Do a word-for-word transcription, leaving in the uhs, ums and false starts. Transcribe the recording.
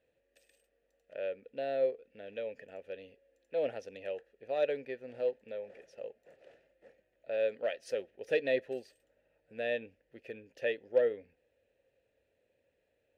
Um, no, no, no one can have any, no one has any help. If I don't give them help, no one gets help. Um, right, so we'll take Naples, and then we can take Rome.